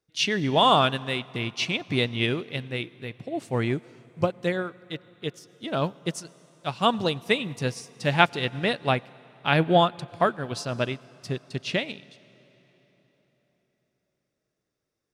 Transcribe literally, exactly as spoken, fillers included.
cheer you on and they, they champion you and they, they pull for you, but they're it it's you know it's a humbling thing to to have to admit, like, I want to partner with somebody to to change.